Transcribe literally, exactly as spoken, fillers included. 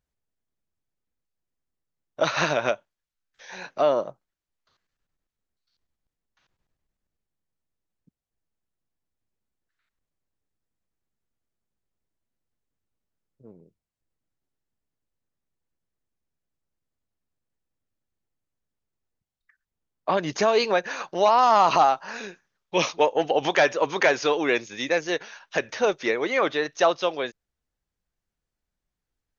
嗯，嗯，哦，你教英文，哇！我我我我不敢我不敢说误人子弟，但是很特别。我因为我觉得教中文